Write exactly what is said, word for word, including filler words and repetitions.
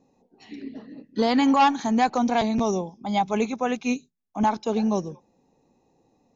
Lehenengoan jendeak kontra egingo du, baina poliki-poliki onartu egingo du.